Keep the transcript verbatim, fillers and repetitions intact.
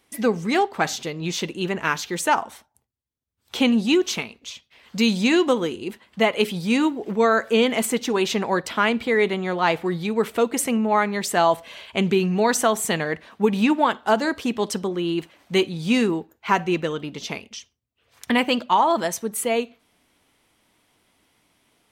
The real question you should even ask yourself: can you change? Do you believe that if you were in a situation or time period in your life where you were focusing more on yourself and being more self-centered, would you want other people to believe that you had the ability to change? And I think all of us would say,